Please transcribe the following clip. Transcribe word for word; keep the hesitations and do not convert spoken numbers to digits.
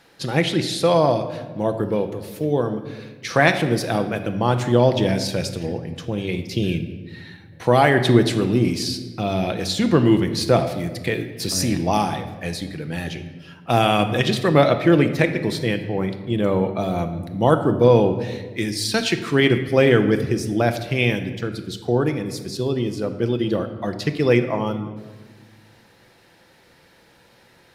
And I actually saw Marc Ribot perform tracks from this album at the Montreal Jazz Festival in twenty eighteen. Prior to its release, uh, it's super moving stuff you get to see live, as you could imagine. Um, and just from a, a purely technical standpoint, you know, um, Marc Ribot is such a creative player with his left hand in terms of his chording and his facility, his ability to ar- articulate on